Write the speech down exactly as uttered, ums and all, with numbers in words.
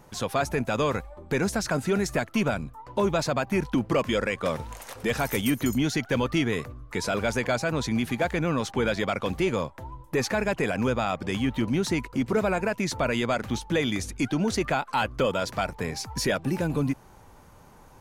El sofá es tentador, pero estas canciones te activan. Hoy vas a batir tu propio récord. Deja que YouTube Music te motive. Que salgas de casa no significa que no nos puedas llevar contigo. Descárgate la nueva app de YouTube Music y pruébala gratis para llevar tus playlists y tu música a todas partes. Se aplican condiciones.